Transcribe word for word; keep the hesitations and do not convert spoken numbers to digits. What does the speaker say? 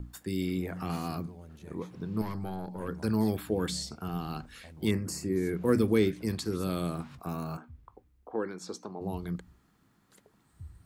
the uh, the normal or the normal force uh, into or the weight into the uh, coordinate system along and